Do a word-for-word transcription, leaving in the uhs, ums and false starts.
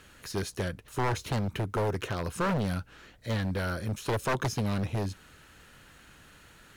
that forced him to go to California and uh, instead of focusing on his